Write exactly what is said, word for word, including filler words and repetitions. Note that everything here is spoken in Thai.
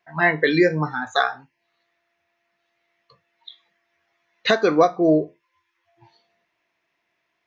แม่งเป็นเรื่องมหาศาลถ้าเกิดว่ากู